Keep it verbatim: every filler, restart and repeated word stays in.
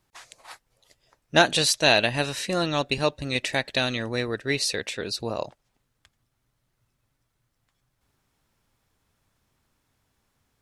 Not just that, I have a feeling I'll be helping you track down your wayward researcher as well.